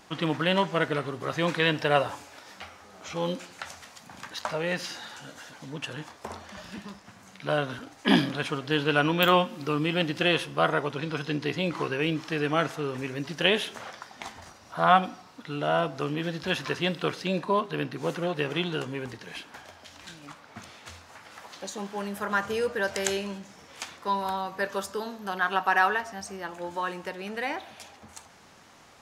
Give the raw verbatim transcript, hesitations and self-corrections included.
Último pleno para que la corporación quede enterada. Son, esta vez, son muchas, ¿eh? Las, desde la número dos mil veintitrés barra cuatrocientos setenta y cinco de veinte de marzo de dos mil veintitrés a la dos mil veintitrés setecientos cinco de veinticuatro de abril de dos mil veintitrés. És un punt informatiu, però tinc com per costum donar la paraula, si algú vol intervindre.